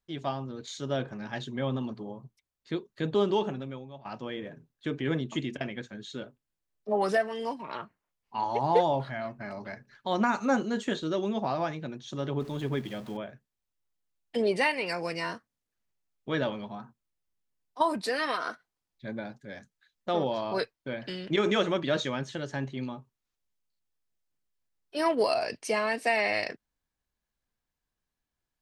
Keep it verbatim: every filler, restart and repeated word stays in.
地方的吃的可能还是没有那么多，就跟多伦多可能都没有温哥华多一点。就比如你具体在哪个城市？我在温哥华。哦，OK OK OK，哦，那那那确实在温哥华的话，你可能吃的这会东西会比较多哎。你在哪个国家？我也在温哥华。哦，真的吗？真的，对。那我，嗯、我对、嗯、你有你有什么比较喜欢吃的餐厅吗？因为我家在